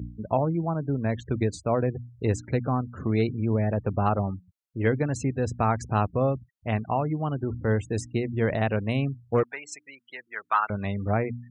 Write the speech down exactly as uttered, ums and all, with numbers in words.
All you want to do next to get started is click on Create New Ad at the bottom. You're going to see this box pop up, and all you want to do first is give your ad a name, or basically give your bot a name, right?